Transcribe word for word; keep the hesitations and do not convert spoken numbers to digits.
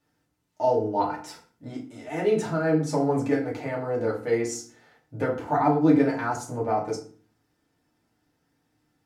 a lot. Anytime someone's getting a camera in their face, they're probably going to ask them about this